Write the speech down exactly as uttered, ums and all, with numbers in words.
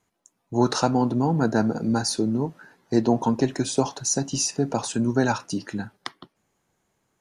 Votre amendement, madame Massonneau, est donc en quelque sorte satisfait par ce nouvel article.